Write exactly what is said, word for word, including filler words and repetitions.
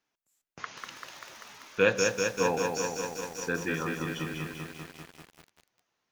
That's all, said the young magician.